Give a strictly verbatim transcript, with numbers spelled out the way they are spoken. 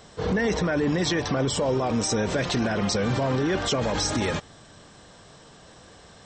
Nə etməli, necə etməli suallarınızı vəkillərimizə ünvanlayıb cavab istəyin.